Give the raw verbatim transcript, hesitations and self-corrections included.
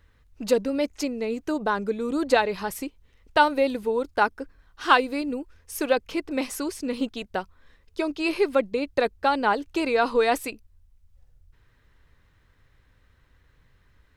ਜਦੋਂ ਮੈਂ ਚੇਨੱਈ ਤੋਂ ਬੈਂਗਲੁਰੂ ਜਾ ਰਿਹਾ ਸੀ ਤਾਂ ਵੇਲਵੋਰ ਤੱਕ ਹਾਈਵੇਅ ਨੂੰ ਸੁਰੱਖਿਅਤ ਮਹਿਸੂਸ ਨਹੀਂ ਕੀਤਾ ਕਿਉਂਕਿ ਇਹ ਵੱਡੇ ਟਰੱਕਾਂ ਨਾਲ ਘਿਰਿਆ ਹੋਇਆ ਸੀ।